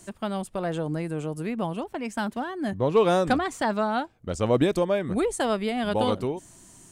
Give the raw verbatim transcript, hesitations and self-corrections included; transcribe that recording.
se prononce pour la journée d'aujourd'hui. Bonjour, Félix-Antoine. Bonjour, Anne. Comment ça va? Ben, ça va bien toi-même. Oui, ça va bien. Retour... Bon retour.